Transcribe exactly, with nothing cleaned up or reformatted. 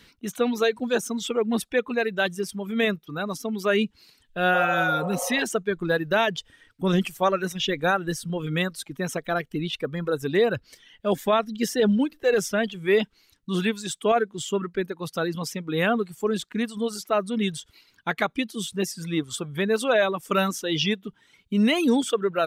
estamos aí conversando sobre algumas peculiaridades desse movimento, né? Nós estamos aí uh, na sexta peculiaridade, quando a gente fala dessa chegada desses movimentos que tem essa característica bem brasileira, é o fato de ser muito interessante ver nos livros históricos sobre o pentecostalismo assembleano que foram escritos nos Estados Unidos. Há capítulos nesses livros sobre Venezuela, França, Egito e nenhum sobre o Brasil.